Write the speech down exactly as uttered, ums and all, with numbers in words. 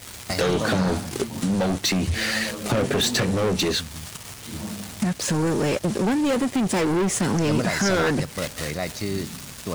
those kind of multi-purpose technologies. Absolutely. One of the other things I recently heard